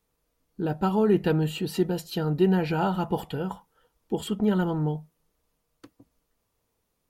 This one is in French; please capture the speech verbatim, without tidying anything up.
La parole est à Monsieur Sébastien Denaja, rapporteur, pour soutenir l'amendement.